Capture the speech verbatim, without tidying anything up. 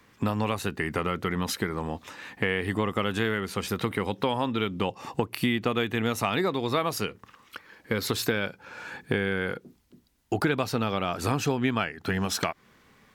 名乗らせていただいておりますけれども、えー、日頃から ジェイウェブ そして トキオ ホットハンドレッド お聞きいただいている皆さんありがとうございます。えー、そして、えー、遅ればせながら残暑見舞いといいますか、